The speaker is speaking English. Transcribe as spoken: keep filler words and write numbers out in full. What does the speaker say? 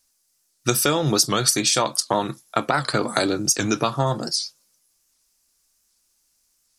The film was mostly shot on Abaco Island in the Bahamas.